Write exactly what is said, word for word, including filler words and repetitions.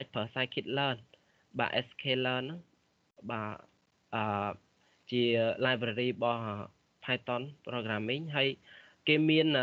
per scikit learn bà sklearn bà chỉ library bo Python programming hay cái miền